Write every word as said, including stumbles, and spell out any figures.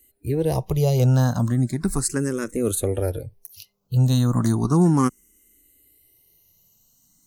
இவர் அப்படியா என்ன அப்படின்னு கேட்டு ஃபர்ஸ்ட்லேருந்து எல்லாத்தையும் இவர் சொல்கிறாரு. இங்கே இவருடைய உதவுமா